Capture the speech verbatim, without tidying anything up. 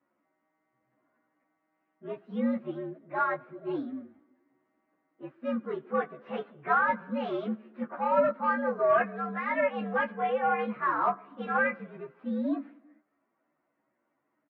Misusing God's name is simply put to take God's name to call upon the Lord, no matter in what way or in how, in order to deceive,